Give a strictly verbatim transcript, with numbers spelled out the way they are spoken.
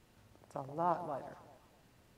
It's a lot lighter.